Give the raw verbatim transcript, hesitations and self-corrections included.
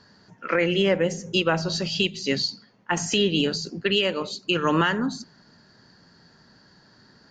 Relieves y vasos egipcios, asirios, griegos y romanos